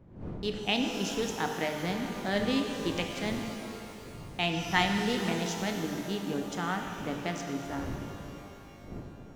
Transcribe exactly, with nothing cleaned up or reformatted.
If any issues are present, early detection and timely management will give your child the best result.